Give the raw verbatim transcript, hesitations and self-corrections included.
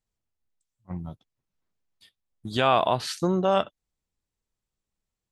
Anladım. Ya aslında